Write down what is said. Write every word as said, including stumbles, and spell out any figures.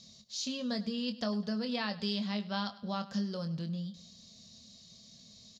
ꯁꯤꯃꯗꯤ ꯇꯧꯗꯕ ꯌꯥꯗꯦ ꯍꯥꯏꯕ ꯋꯥꯈꯜꯂꯣꯟꯗꯨꯅꯤ꯫